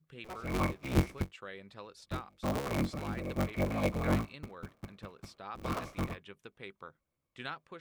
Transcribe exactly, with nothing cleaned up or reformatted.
paper into the foot tray until it stops. Slide the paper weight guide inward until it stops at the edge of the paper. Do not push